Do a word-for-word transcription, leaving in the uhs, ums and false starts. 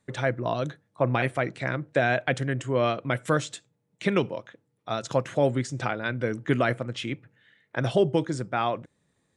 Thai blog called My Fight Camp that I turned into a my first Kindle book. Uh, it's called twelve Weeks in Thailand, The Good Life on the Cheap. And the whole book is about